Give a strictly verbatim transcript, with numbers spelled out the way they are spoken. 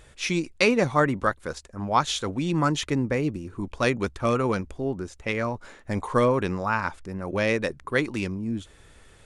She ate a hearty breakfast and watched a wee munchkin baby who played with Toto and pulled his tail and crowed and laughed in a way that greatly amused her.